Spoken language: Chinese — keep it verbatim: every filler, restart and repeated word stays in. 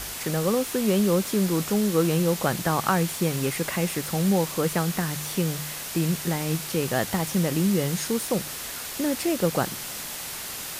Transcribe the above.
使得俄罗斯原油进入中俄原油管道二线，也是开始从漠河向大庆临来这个大庆的林园输送。那这个管